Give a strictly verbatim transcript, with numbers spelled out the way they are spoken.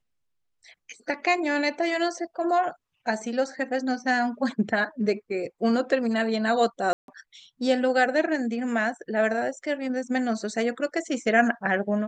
Está cañón, neta, yo no sé cómo así los jefes no se dan cuenta de que uno termina bien agotado y en lugar de rendir más, la verdad es que rindes menos. O sea, yo creo que si hicieran algunos